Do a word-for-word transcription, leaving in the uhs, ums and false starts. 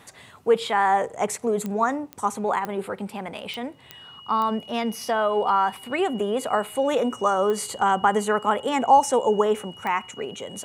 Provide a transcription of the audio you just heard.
which uh, excludes one possible avenue for contamination. Um, and so uh, three of these are fully enclosed uh, by the zircon and also away from cracked regions.